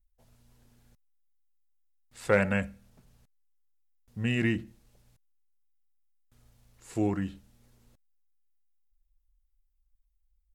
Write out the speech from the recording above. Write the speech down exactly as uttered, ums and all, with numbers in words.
Fene, miri, fuori.